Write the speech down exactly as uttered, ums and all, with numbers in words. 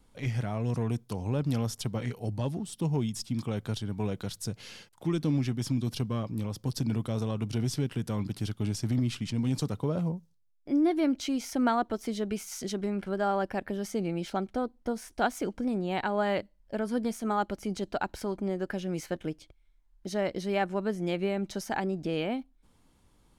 I hrálo roli tohle? Měla jsi třeba i obavu z toho jít s tím k lékaři nebo lékařce? Kvůli tomu, že bys mu to třeba měla pocit, nedokázala dobře vysvětlit a on by ti řekl, že si vymýšlíš nebo něco takového? Neviem, či som mala pocit, že by, že by mi povedala lekárka, že si vymýšľam. To, to, to asi úplne nie, ale rozhodne som mala pocit, že to absolútne nedokážem vysvetliť. Že, že ja vôbec neviem, čo sa ani deje.